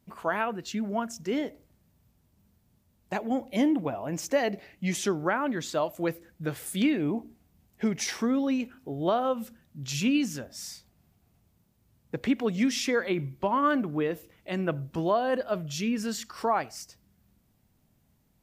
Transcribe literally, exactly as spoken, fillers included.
crowd that you once did. That won't end well. Instead, you surround yourself with the few who truly love Jesus. The people you share a bond with in the blood of Jesus Christ.